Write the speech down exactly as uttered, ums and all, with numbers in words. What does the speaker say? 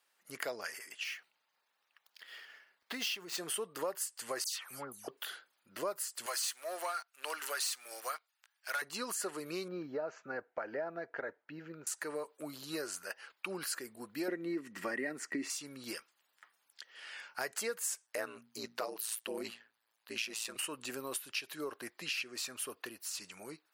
Николаевич. тысяча восемьсот двадцать восьмой год, двадцать восьмого ноль восьмого родился в имении Ясная Поляна Крапивинского уезда Тульской губернии в дворянской семье. Отец Н И Толстой, тысяча семьсот девяносто четвёртый — тысяча восемьсот тридцать седьмой,